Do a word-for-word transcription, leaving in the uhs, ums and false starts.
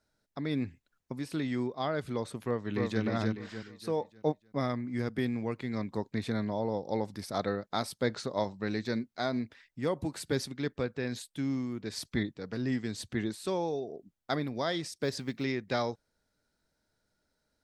I mean, obviously you are a philosopher of religion, and so oh, um, you have been working on cognition and all of, all of these other aspects of religion, and your book specifically pertains to the spirit, I believe in spirit. So, I mean, why specifically delve